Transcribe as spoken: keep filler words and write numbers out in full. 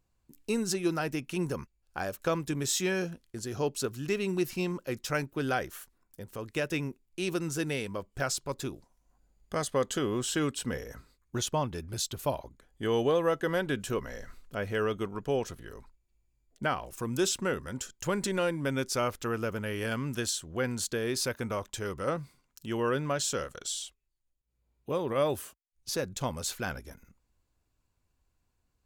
In the United Kingdom, I have come to Monsieur in the hopes of living with him a tranquil life, and forgetting even the name of Passepartout." "Passepartout suits me," responded Mister Fogg. "You're well recommended to me. I hear a good report of you. Now, from this moment, twenty-nine minutes after eleven a m, this Wednesday, second October, you are in my service." "Well, Ralph," said Thomas Flanagan,